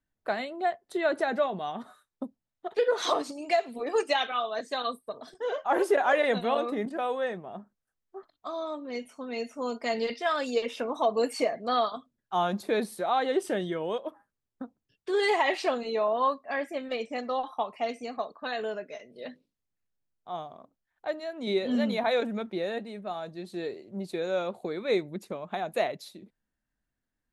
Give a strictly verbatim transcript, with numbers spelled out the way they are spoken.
感觉应该这要驾照吗？这个好像应该不用驾照吧，笑死了。而且而且也不用停车位嘛。哦，没错没错，感觉这样也省好多钱呢。啊，确实啊，也省油。对，还省油，而且每天都好开心、好快乐的感觉。啊，哎，那你那你还嗯，有什么别的地方，就是你觉得回味无穷，还想再去？